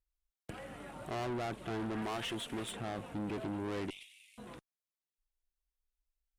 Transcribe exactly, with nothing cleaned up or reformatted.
All that time the Martians must have been getting ready.